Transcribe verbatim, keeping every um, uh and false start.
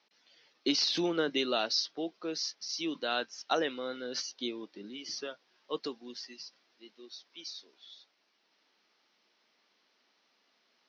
Es una de las pocas ciudades alemanas que utiliza autobuses de dos pisos.